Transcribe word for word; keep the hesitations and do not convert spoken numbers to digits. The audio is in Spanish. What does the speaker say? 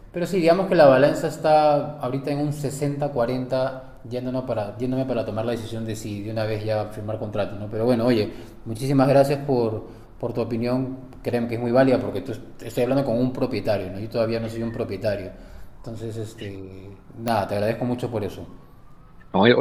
Pero sí, digamos que la balanza está ahorita en un sesenta cuarenta, yéndonos para, yéndome para tomar la decisión de si de una vez ya firmar contrato, ¿no? Pero bueno, oye, muchísimas gracias por, por tu opinión, créeme que es muy válida porque tú, estoy hablando con un propietario, ¿no? Yo todavía no soy un propietario. Entonces, este, nada, te agradezco mucho por eso.